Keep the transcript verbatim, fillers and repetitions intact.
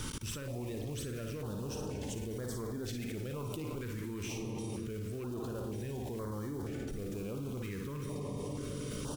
τους εμβολιασμούς σε εργαζόμενους στον τομέα της φροντίδας ηλικιωμένων και εκπαιδευτικούς. Το εμβόλιο κατά του νέου κορονοϊού, προτεραιότητα των ηγετών